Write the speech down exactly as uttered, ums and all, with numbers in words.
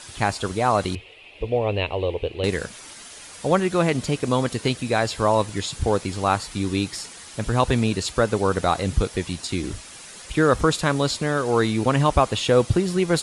cast a reality, but more on that a little bit later. I wanted to go ahead and take a moment to thank you guys for all of your support these last few weeks, and for helping me to spread the word about Input fifty-two. If you're a first-time listener or you want to help out the show, please leave us